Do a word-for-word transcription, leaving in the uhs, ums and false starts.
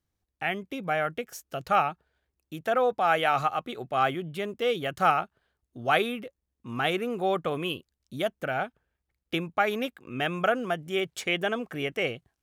आण्टिबयोटिक्स् तथा इतरोपायाः अपि उपायुज्यन्ते यथा वैड् मैरिङ्गोटोमि, यत्र टिम्पैनिक् मेम्ब्रन्मध्ये छेदनं क्रियते।